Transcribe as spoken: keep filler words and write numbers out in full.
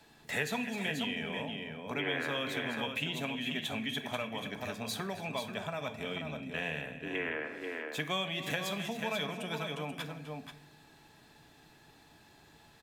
대선 국면이에요. 그러면서 지금 뭐 비정규직의 정규직화라고 하는 게 대선 슬로건 가운데 하나가 되어 있는데 예, 예. 지금 이 대선 후보나 이런 쪽에서 좀, 좀